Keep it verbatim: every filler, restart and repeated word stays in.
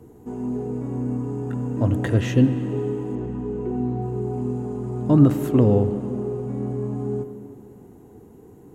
on a cushion, on the floor,